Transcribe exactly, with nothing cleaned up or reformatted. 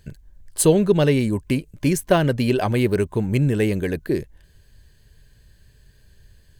த்ஸோங்கு மலையையொட்டி தீஸ்தா நதியில் அமையவிருக்கும் மின் நிலையங்களுக்கு